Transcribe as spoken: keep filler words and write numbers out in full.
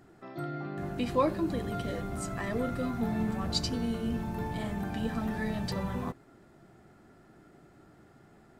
Before Completely Kids, I would go home, watch T V, and be hungry until my mom